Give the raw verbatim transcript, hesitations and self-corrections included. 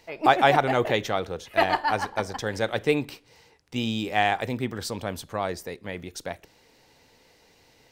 I, I had an okay childhood, uh, as, as it turns out. I think the uh, I think people are sometimes surprised. They maybe expect